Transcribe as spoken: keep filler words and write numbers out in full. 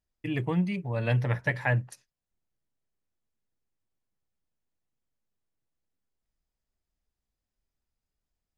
اللي كوندي ولا انت محتاج حد؟